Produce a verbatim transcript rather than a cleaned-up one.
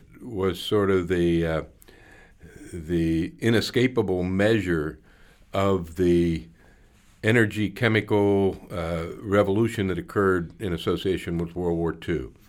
was sort of the uh, the inescapable measure of the energy chemical uh, revolution that occurred in association with World War Two.